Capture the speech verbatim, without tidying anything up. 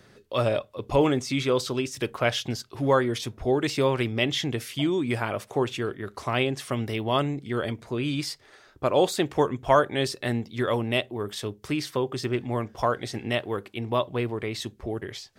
uh, opponents usually also leads to the questions, who are your supporters? You already mentioned a few. You had, of course, your, your clients from day one, your employees, but also important partners and your own network. So please focus a bit more on partners and network. In what way were they supporters?